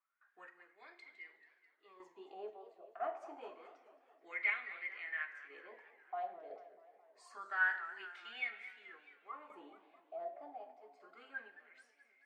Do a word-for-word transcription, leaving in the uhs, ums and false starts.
What we want to do is be able to activate it or download it and activate it, find it, so that we can feel worthy and connected to the universe.